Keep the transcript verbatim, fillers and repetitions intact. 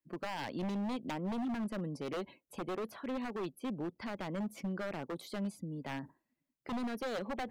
부가 이민 및 난민 희망자 문제를 제대로 처리하고 있지 못하다는 증거라고 주장했습니다. 그는 어제 호바드